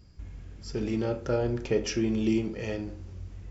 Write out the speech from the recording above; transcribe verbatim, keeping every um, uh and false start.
Selena Tan Catherine Lim and